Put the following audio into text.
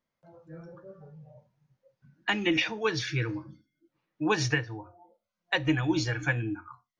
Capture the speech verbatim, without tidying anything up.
Ad nlḥu wa deffir wa, wa sdat wa, ad d-nawi izerfan-nneɣ.